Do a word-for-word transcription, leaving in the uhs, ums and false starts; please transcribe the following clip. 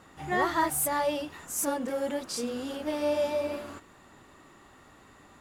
Rahasiai Sonduruciwe.